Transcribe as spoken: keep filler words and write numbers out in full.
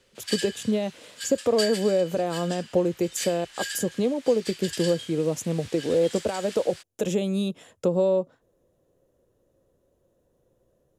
skutečně se projevuje v reálné politice a co k němu politiky v tuhle chvíli vlastně motivuje. Je to právě to odtržení toho